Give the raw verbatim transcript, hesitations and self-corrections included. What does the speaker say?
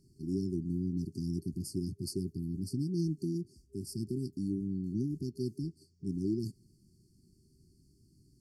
Había de un nuevo mercado de capacidad especial para almacenamiento, etcétera, y un nuevo paquete de medidas